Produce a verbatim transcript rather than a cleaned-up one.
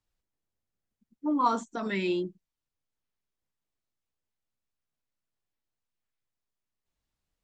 Eu gosto também.